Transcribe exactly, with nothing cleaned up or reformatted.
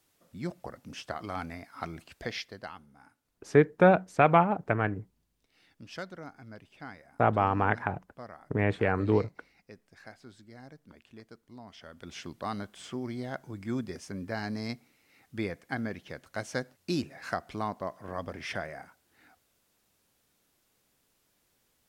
يقرب مشتاق لاني على الكبشت دعمة ستة سبعة تمانية مشادرة أمريكاية سبعة معاك حق ماشي يا عم دورك اتخاذ زيارة مكلة طلاشة بالسلطانة سوريا وجود سنداني بيت أمريكا قصد إلى خبلاطة رابرشايا